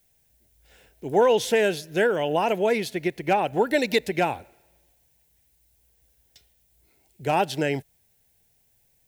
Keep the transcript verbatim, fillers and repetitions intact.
The world says there are a lot of ways to get to God. We're going to get to God. God's name